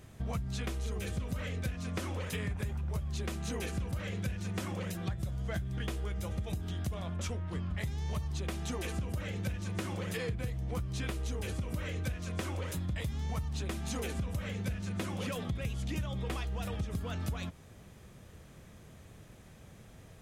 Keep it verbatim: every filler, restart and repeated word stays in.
What you do, it's the way that you do it. It ain't what you do, it's the way that you do it. Like a fat beat with a funky bomb to it. Ain't what you do, it's the way that you do it. It ain't what you do, it's the way that you do it. Ain't what you do, it's the way that you do it. Yo, bass, get on the mic, why don't you run right?